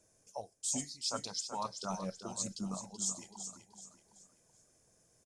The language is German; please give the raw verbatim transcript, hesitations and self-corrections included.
Auch psychisch hat der Sport daher positive Auswirkungen.